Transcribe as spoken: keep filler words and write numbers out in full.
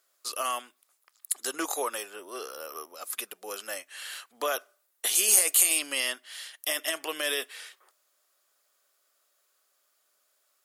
um, the new coordinator, uh, I forget the boy's name, but he had came in and implemented